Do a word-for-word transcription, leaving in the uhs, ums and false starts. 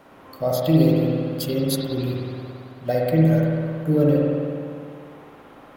Costinelli, James Cooley, likened her to an elf.